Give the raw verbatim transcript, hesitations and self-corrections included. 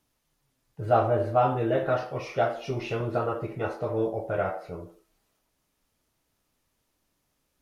"Zawezwany lekarz oświadczył się za natychmiastową operacją."